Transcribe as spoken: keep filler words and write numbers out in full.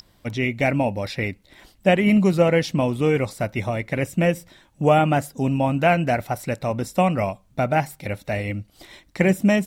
گرما باشید. در این گزارش موضوع رخصتی های کریسمس و مسئول ماندن در فصل تابستان را به بحث گرفته ایم. کریسمس